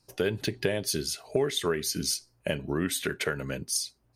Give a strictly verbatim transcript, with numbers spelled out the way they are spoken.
authentic dances, horse races, and rooster tournaments.